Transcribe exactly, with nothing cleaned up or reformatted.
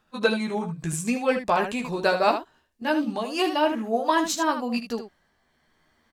ದಲ್ಲಿರೋ Disney world ಪಾರ್ಕಿಗೆ ಹೋದಾಗ ನಂಗ್ ಮೈಯೆಲ್ಲ ರೋಮಾಂಚನ ಆಗೋಗಿತ್ತು.